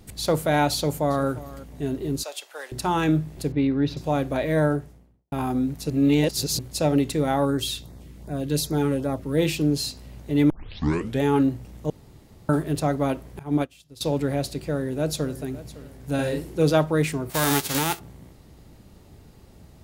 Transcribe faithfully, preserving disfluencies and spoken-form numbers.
so fast, so far, in, in such a period of time to be resupplied by air. Um, to it's seventy-two hours uh, dismounted operations, and you might go down and talk about how much the soldier has to carry or that sort of thing. The, those operational requirements are not